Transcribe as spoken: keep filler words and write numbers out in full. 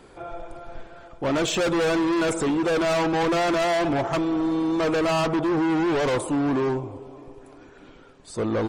ونشهد أن سيدنا ومولانا محمدا عبده ورسوله صلى